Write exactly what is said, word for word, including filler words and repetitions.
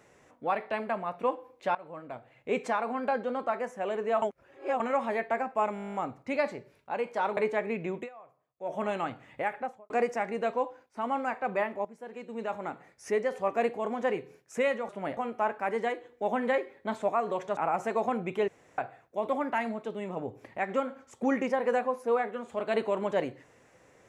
Work টাইমটা মাত্র চার ঘন্টা। এই চার ঘন্টার জন্য তাকে স্যালারি দেওয়া পনেরো হাজার টাকা পার মান্থ, ঠিক আছে। আর এই চারবারি চাকরি ডিউটি আওয়ার কখনোই নয়। একটা সরকারি চাকরি দেখো, সামান্য একটা ব্যাংক অফিসারকেই তুমি দেখো না, সে যে সরকারি কর্মচারী, সে যখন সময় এখন তার কাজে যায়, কখন যায় না সকাল দশটা আর আসে কখন বিকেল। কতক্ষণ টাইম হচ্ছে তুমি ভাবো। একজন স্কুল টিচারকে দেখো, সেও একজন সরকারি কর্মচারী,